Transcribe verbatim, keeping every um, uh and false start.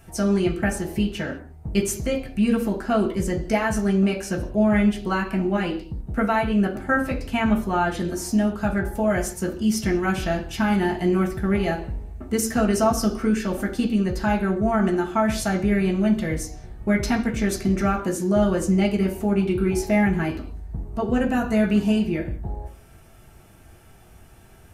its only impressive feature. Its thick, beautiful coat is a dazzling mix of orange, black, and white, providing the perfect camouflage in the snow-covered forests of eastern Russia, China, and North Korea. This coat is also crucial for keeping the tiger warm in the harsh Siberian winters, where temperatures can drop as low as negative forty degrees Fahrenheit. But what about their behavior?